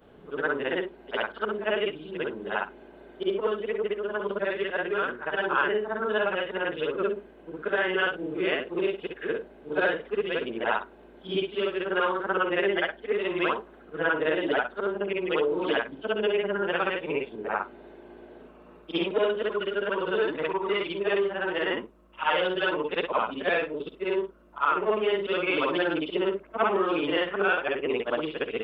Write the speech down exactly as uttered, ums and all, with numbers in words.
그런데 천사의 지식입니다. 이번 지금 천사에 따르면 가장 많은 사람들을 발생하는 지역은 우크라이나 동부의 도네츠크, 루간스크 지역입니다. 이 지역에서 나온 사람들은 약 칠백 명, 그 사람들은 약 천삼백 명으로 약 이천 명의 사람들을 발생했습니다. 이번 지역에서는 대부분의 민간인 사람들은 자연적 로켓과 미사일 공습 등 광범위한 지역에 영향을 미치는 폭발물로 인해 사망을 발생했다고 시작했습니다.